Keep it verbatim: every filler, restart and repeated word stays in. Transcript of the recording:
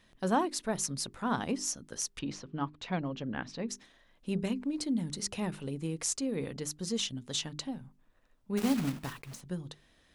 As I expressed some surprise at this piece of nocturnal gymnastics, he begged me to notice carefully the exterior disposition of the chateau. We then went back into the building.